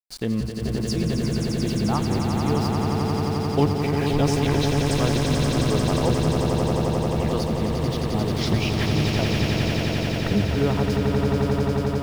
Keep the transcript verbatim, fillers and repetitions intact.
dem Nachrichtenvideos und das die beispielsweise mal auf, das mit dem Kanal Geschwindigkeit in Höhe hatte.